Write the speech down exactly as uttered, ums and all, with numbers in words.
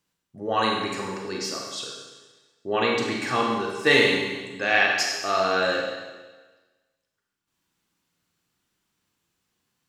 wanting to become a police officer, wanting to become the thing that uh,